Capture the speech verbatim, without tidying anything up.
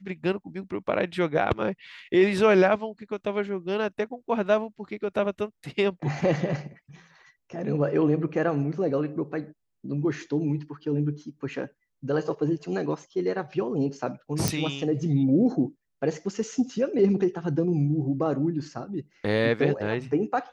brigando comigo para eu parar de jogar, mas eles olhavam o que que eu estava jogando, até concordavam por que que eu estava tanto tempo. Caramba, eu lembro que era muito legal, meu pai não gostou muito, porque eu lembro que, poxa, The Last of Us ele tinha um negócio que ele era violento, sabe? Quando tinha uma Sim, cena de murro, parece que você sentia mesmo que ele tava dando um murro, o barulho, sabe? é Então era verdade. bem impactante.